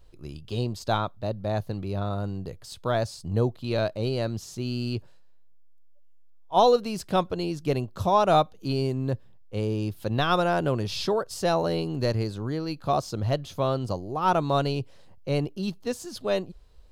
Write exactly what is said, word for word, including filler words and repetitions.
GameStop, Bed Bath and Beyond, Express, Nokia, A M C, all of these companies getting caught up in a phenomenon known as short selling that has really cost some hedge funds a lot of money. And E T H, this is when